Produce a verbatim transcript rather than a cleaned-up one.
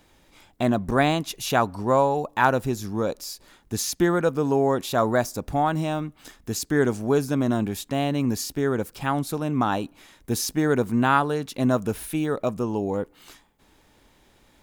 And a branch shall grow out of his roots. The Spirit of the Lord shall rest upon him, the Spirit of wisdom and understanding, the Spirit of counsel and might, the Spirit of knowledge and of the fear of the Lord.